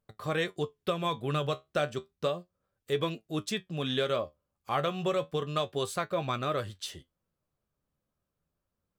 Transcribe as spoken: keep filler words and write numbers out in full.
ପାଖରେ ଉତ୍ତମ ଗୁଣବତ୍ତାଯୁକ୍ତ ଏବଂ ଉଚିତ ମୂଲ୍ୟର ଆଡ଼ମ୍ବରପୂର୍ଣ୍ଣ ପୋଷାକମାନ ରହିଛି ।